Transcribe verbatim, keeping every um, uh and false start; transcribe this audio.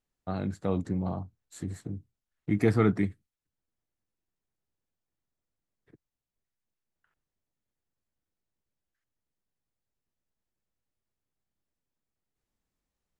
Ah, en esta última, sí, sí. ¿Y qué sobre ti?